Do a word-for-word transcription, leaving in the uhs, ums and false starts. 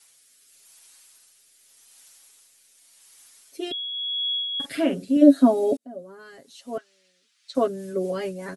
ที่ แข่งที่เขาแบบว่าชน ชนรั้ว อย่างเงี้ย